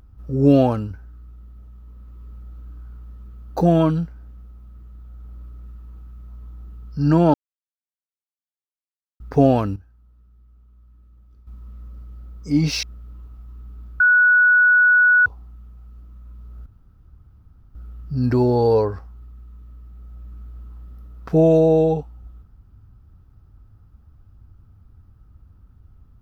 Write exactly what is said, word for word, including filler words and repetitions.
one. Con, non, pawn, ish, door, po,